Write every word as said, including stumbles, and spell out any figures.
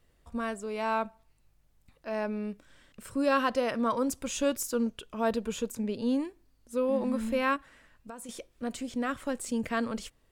Mal so, ja, ähm, früher hat er immer uns beschützt und heute beschützen wir ihn, so mhm. ungefähr. Was ich natürlich nachvollziehen kann und ich